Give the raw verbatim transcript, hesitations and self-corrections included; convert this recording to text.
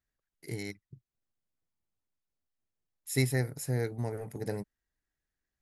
Y sí, se, se movió un poquito el internet.